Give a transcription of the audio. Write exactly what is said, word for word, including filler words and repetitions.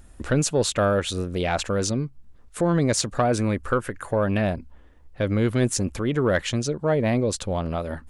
Principal stars of the asterism, forming a surprisingly perfect coronet, have movements in three directions at right angles to one another.